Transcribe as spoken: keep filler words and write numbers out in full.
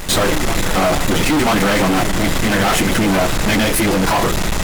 Sorry, uh, there's a huge amount of drag on that interaction between the magnetic field and the copper.